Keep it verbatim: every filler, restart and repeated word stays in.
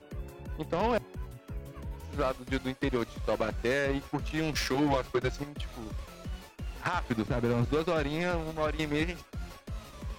Então é precisado do interior de Taubaté e curtir um show, uma coisa assim, tipo, rápido, sabe? Umas duas horinhas, uma horinha e meia, a gente